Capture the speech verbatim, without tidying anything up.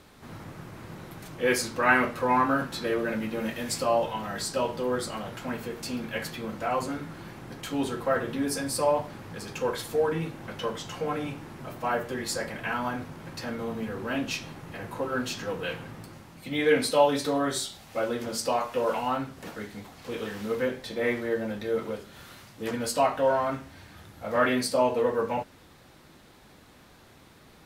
Hey, this is Brian with ProArmor. Today we're going to be doing an install on our stealth doors on a twenty fifteen X P one thousand. The tools required to do this install is a Torx forty, a Torx twenty, a five thirty-second Allen, a ten millimeter wrench, and a quarter inch drill bit. You can either install these doors by leaving the stock door on, or you can completely remove it. Today we are going to do it with leaving the stock door on. I've already installed the rubber bump